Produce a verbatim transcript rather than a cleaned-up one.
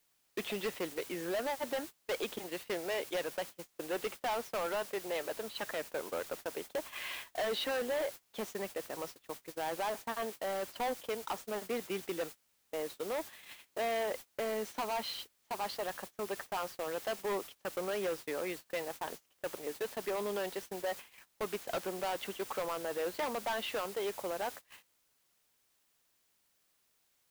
Üçüncü filmi izlemedim ve ikinci filmi yarıda kestim dedikten sonra dinleyemedim. Şaka yapıyorum bu arada tabii ki. Ee, şöyle, kesinlikle teması çok güzel. Zaten e, Tolkien aslında bir dil bilim mezunu. E, e, savaş savaşlara katıldıktan sonra da bu kitabını yazıyor. Yüzüklerin Efendisi kitabını yazıyor. Tabii onun öncesinde Hobbit adında çocuk romanları yazıyor ama ben şu anda ilk olarak